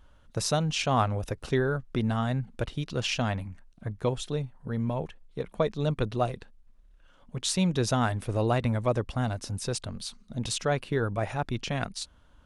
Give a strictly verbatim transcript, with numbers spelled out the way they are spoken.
The sun shone with a clear, benign, but heatless shining, a ghostly, remote, yet quite limpid light, which seemed designed for the lighting of other planets and systems, and to strike here by happy chance.